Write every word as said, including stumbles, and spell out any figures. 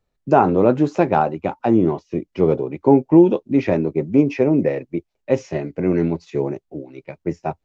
dando la giusta carica ai nostri giocatori. Concludo dicendo che vincere un derby è sempre un'emozione unica. Questa